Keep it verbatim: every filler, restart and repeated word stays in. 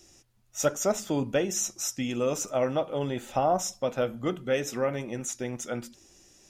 Successful base stealers are not only fast but have good base running instincts and